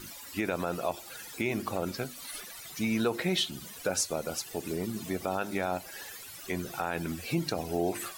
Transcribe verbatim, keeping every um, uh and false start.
jedermann auch gehen konnte. Die Location, das war das Problem. Wir waren ja in einem Hinterhof